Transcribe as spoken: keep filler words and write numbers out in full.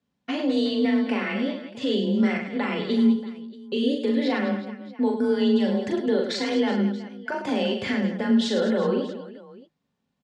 Ái nhi năng cải, thiện mạc đại yên. Ý tứ rằng, một người nhận thức được sai lầm có thể thành tâm sửa đổi.